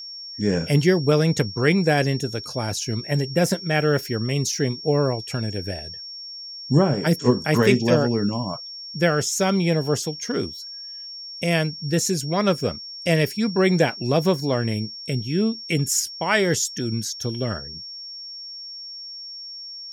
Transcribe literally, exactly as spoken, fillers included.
Yeah. And you're willing to bring that into the classroom, and it doesn't matter if you're mainstream or alternative ed. Right. I th- or grade level are, or not. There are some universal truths, and this is one of them. And if you bring that love of learning and you inspire students to learn,